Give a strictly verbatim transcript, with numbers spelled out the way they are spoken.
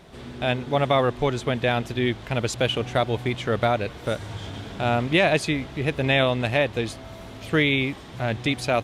And one of our reporters went down to do kind of a special travel feature about it. But um, yeah, as you, you hit the nail on the head, those three uh, Deep South